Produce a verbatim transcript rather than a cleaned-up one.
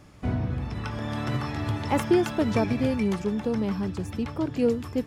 S P S Punjabi ਦੇ ਨਿਊਜ਼ਰੂਮ ਤੋਂ ਮੈਂ ਹਾਂ ਜਸਦੀਪ ਕੌਰ ਗਿੱਲ ਤੇ